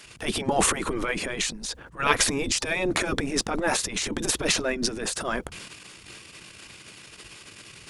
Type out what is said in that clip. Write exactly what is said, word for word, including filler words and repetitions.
Taking more frequent vacations, relaxing each day and curbing his pugnacity should be the special aims of this type.